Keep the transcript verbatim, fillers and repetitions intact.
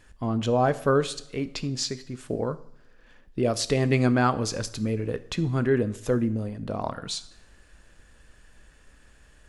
On July first, eighteen sixty-four, the outstanding amount was estimated at two hundred thirty million dollars.